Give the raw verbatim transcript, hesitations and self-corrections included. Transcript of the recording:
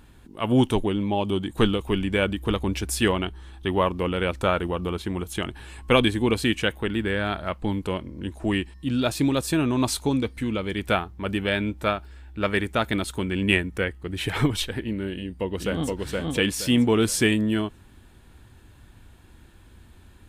avuto quel modo di, quel, quell'idea di quella concezione riguardo alle realtà, riguardo alle simulazioni. Però di sicuro sì, c'è quell'idea appunto in cui il, la simulazione non nasconde più la verità, ma diventa la verità che nasconde il niente, ecco, diciamo, cioè in, in poco senso, no, poco senso. No, cioè il simbolo, il segno